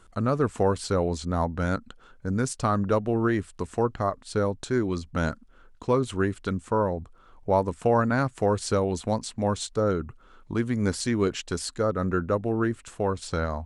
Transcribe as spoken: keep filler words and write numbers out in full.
Another foresail was now bent, and this time double reefed. The foretopsail too was bent, close reefed and furled, while the fore and aft foresail was once more stowed, leaving the Sea Witch to scud under double reefed foresail.